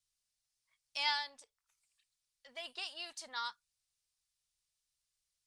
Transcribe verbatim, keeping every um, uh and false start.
And they get you to not